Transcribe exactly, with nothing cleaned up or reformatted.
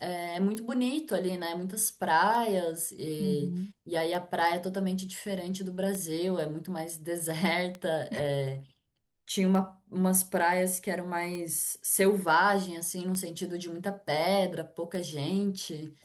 é muito bonito ali, né? Muitas praias, e, Uhum. e aí a praia é totalmente diferente do Brasil, é muito mais deserta. é, Tinha uma, umas praias que eram mais selvagem, assim, no sentido de muita pedra, pouca gente.